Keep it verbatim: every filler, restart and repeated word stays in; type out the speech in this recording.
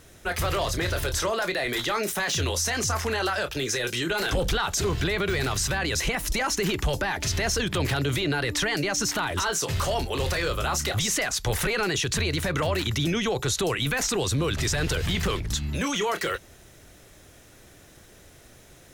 Kvadratmeter förtrollar vi dig med young fashion och sensationella öppningserbjudanden. På plats upplever du en av Sveriges häftigaste hiphop-acts. Dessutom kan du vinna det trendigaste styles. Alltså kom och låt dig överraska. Vi ses på fredag den tjugotredje februari i din New Yorker Store i Västerås Multicenter i punkt New Yorker.